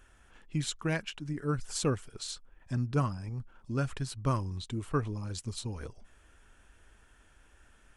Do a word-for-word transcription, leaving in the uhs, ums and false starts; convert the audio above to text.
He scratched the earth's surface, and dying, left his bones to fertilize the soil.